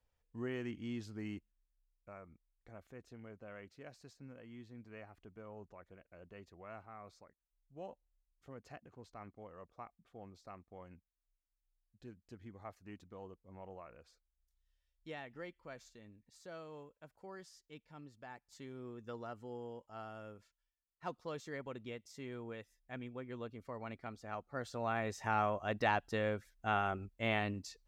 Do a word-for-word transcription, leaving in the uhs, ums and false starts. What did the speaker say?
really easily um, kind of fit in with their A T S system that they're using? Do they have to build like a, a data warehouse? Like what, from a technical standpoint or a platform standpoint, do, do people have to do to build a model like this? Yeah, great question. So of course it comes back to the level of how close you're able to get to with, I mean, what you're looking for when it comes to how personalized, how adaptive, um, and